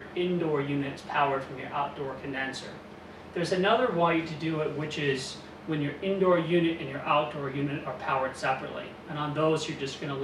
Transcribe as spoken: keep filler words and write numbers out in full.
indoor units powered from your outdoor condenser. There's another way to do it, which is when your indoor unit and your outdoor unit are powered separately. And on those, you're just going to